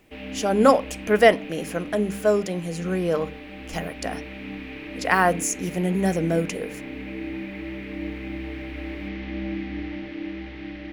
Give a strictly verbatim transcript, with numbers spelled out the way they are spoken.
shall not prevent me from unfolding his real character, which adds even another motive.